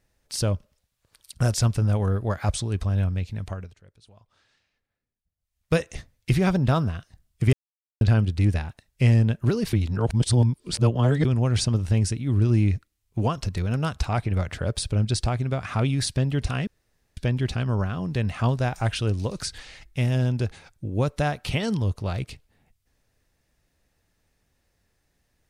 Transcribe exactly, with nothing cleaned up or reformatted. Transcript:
So that's something that we're, we're absolutely planning on making a part of the trip as well. But if you haven't done that, if you haven't the time to do that, and really for you, what are you doing? What are some of the things that you really want to do? And I'm not talking about trips, but I'm just talking about how you spend your time, spend your time around, and how that actually looks and what that can look like